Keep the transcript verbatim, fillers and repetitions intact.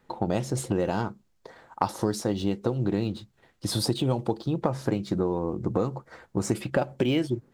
começa a acelerar, a força G é tão grande que se você tiver um pouquinho para frente do, do banco, você fica preso